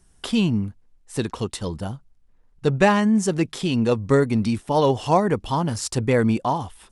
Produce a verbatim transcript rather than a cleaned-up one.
"King," said Clotilda, "the bands of the King of Burgundy follow hard upon us to bear me off.